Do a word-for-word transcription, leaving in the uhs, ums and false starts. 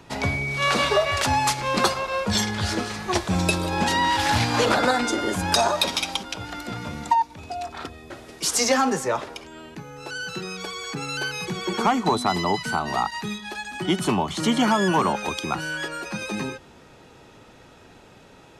今何時ですか？しちじはんですよ。海宝さんの奥さんはいつもしちじはんごろ起きます。